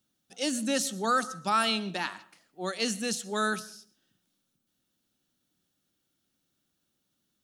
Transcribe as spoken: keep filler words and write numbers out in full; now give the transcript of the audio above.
Is this worth buying back? Or is this worth